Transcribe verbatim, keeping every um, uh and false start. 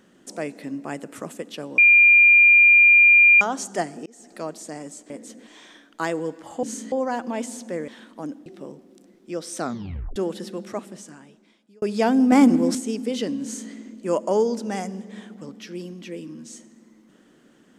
spoken by the prophet Joel. In the last days, God says it, I will pour out my spirit on people. Your sons, daughters will prophesy. Your young men will see visions. Your old men will dream dreams.